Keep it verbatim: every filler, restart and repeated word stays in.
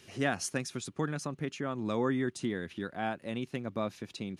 Yes, thanks for supporting us on Patreon. Lower your tier. If you're at anything above fifteen